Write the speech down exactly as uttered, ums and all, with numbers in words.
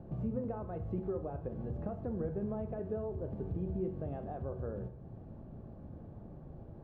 It's even got my secret weapon, this custom ribbon mic I built that's the beefiest thing I've ever heard.